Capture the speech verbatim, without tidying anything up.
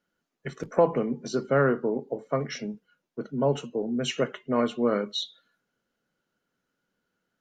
If the problem is a variable or function with multiple misrecognized words,